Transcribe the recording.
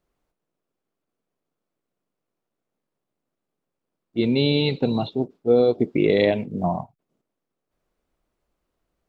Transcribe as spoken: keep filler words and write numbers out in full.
Ini termasuk ke V P N, no.